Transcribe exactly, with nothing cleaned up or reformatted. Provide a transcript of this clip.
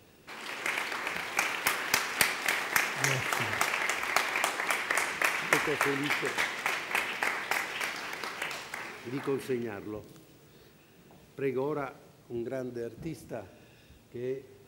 Grazie. Sono felice di consegnarlo. Prego ora un grande artista che